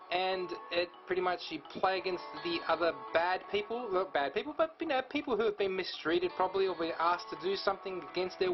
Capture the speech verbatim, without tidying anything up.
and it pretty much you play against the other bad people, not bad people, but you know, people who have been mistreated probably, or been asked to do something against their